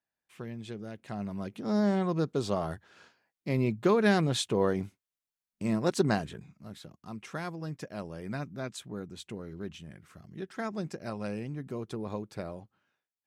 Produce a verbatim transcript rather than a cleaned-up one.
fringe of that kind. I'm like, eh, a little bit bizarre. And you go down the story, and let's imagine, like so, I'm traveling to L A, and that, that's where the story originated from. You're traveling to L A, and you go to a hotel,